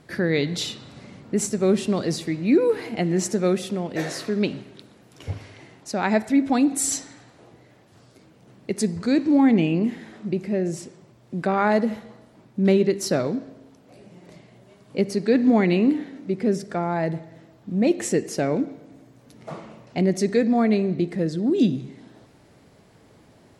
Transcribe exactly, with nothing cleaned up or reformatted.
courage. This devotional is for you, and this devotional is for me. So I have three points. It's a good morning because God made it so. It's a good morning because God makes it so. And it's a good morning because we